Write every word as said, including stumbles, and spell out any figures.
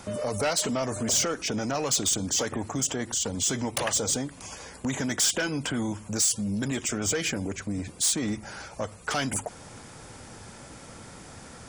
a vast amount of research and analysis in psychoacoustics and signal processing, we can extend to this miniaturization, which we see, a kind of